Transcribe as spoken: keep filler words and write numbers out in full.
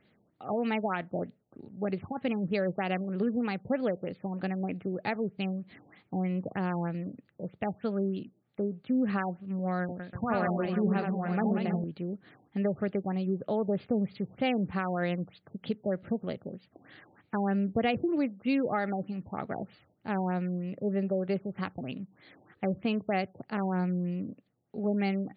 oh my God, what what is happening here is that I'm losing my privileges, so I'm going to do everything. And um, especially, they do have more power, they do have more money than we do, and therefore they want to use all those things to stay in power and to keep their privileges. Um, but I think we do are making progress, um, even though this is happening. I think that um, women